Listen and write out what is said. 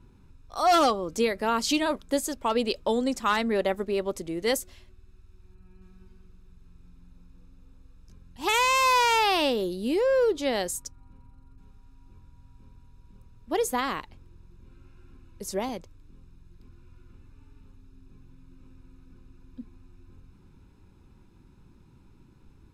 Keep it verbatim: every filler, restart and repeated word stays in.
Oh, dear gosh. You know, this is probably the only time we would ever be able to do this. Hey! You just... What is that? It's red.